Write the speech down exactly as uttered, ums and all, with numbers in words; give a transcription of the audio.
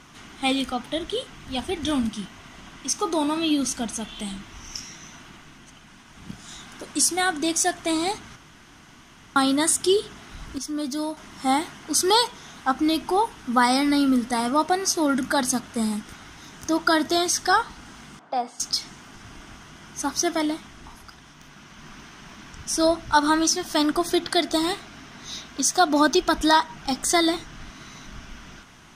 Helicopter की या फिर ड्रोन की, इसको दोनों में यूज़ कर सकते हैं। तो इसमें आप देख सकते हैं माइनस की इसमें जो है उसमें अपने को वायर नहीं मिलता है, वो अपन सोल्डर कर सकते हैं। तो करते हैं इसका टेस्ट। सबसे पहले सो so, अब हम इसमें फ़ैन को फिट करते हैं। इसका बहुत ही पतला एक्सल है।